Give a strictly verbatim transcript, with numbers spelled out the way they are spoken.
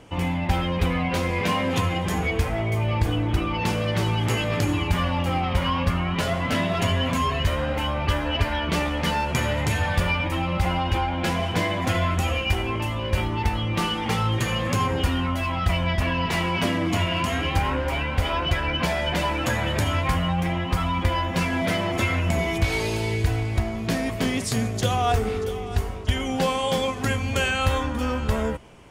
To die